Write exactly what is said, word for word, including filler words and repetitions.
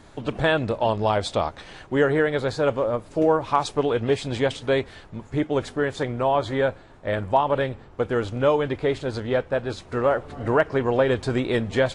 Depend on livestock. We are hearing, as I said, of uh, four hospital admissions yesterday, people experiencing nausea and vomiting, but there is no indication as of yet that is direct, directly related to the ingestion.